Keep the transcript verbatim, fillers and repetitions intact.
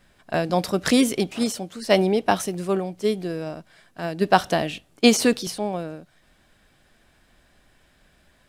euh, d'entreprise, et puis ils sont tous animés par cette volonté de, euh, de partage. Et ceux qui sont... Euh,